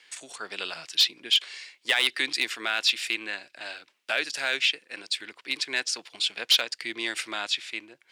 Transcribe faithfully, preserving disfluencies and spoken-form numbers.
vroeger willen laten zien. Dus ja, je kunt informatie vinden uh, buiten het huisje. En natuurlijk op internet, op onze website kun je meer informatie vinden.